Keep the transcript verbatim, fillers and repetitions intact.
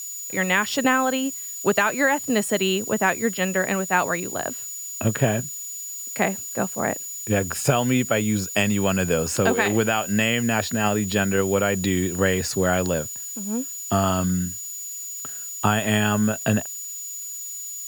your nationality, without your ethnicity, without your gender, and without where you live. Okay. Okay, go for it. Yeah, tell me if I use any one of those. So okay. without name, nationality, gender, what I do, race, where I live. Mm-hmm. Um, I am an